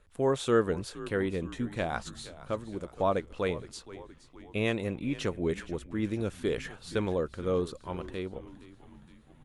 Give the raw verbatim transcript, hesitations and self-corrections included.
Four servants carried in two casks covered with aquatic plants, and in each of which was breathing a fish similar to those on the table.